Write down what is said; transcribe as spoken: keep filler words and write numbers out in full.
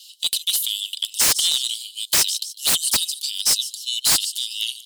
It can be found on the Stellar website. Relevant to the past include fifty-eight